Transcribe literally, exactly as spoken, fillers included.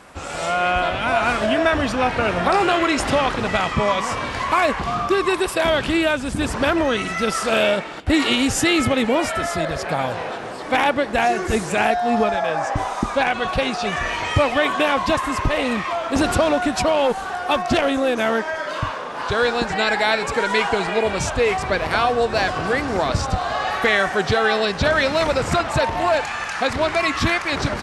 Uh, your memory's a lot better than mine. I don't know what he's talking about, boss. I, this, this Eric, he has this, this memory. Just uh, he, he sees what he wants to see, this guy. Fabric, that's exactly what it is. Fabrications. But right now, Justice Payne is in total control of Jerry Lynn, Eric. Jerry Lynn's not a guy that's going to make those little mistakes, but how will that ring rust fare for Jerry Lynn? Jerry Lynn with a sunset flip has won many championships.